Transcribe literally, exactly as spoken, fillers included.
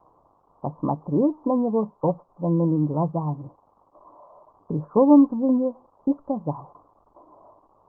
посмотреть на него собственными глазами. Пришел он к жене и сказал: